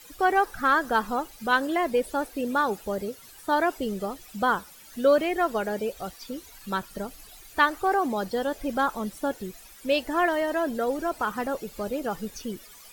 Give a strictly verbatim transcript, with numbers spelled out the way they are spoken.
ଙ୍କର ଖାଁଗାହ ବାଂଲାଦେଶ ସୀମା ଉପରେ ସରପିଙ୍ଗ ବା ଲୋରେରଗଡ଼ରେ ଅଛି, ମାତ୍ର ତାଙ୍କର ମଜର ଥିବା ଅଂଶଟି ମେଘାଳୟର ଲଉର ପାହାଡ଼ ଉପରେ ରହିଛି ।